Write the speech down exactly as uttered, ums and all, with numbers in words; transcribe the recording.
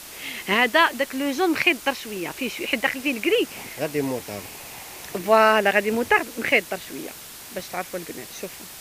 هذا داك لو جون مخضر شويه فيه شويه حيت داخل فيه الكري غادي موطار فوالا غادي موطار مخضر شويه باش تعرفوا البنات. شوفوا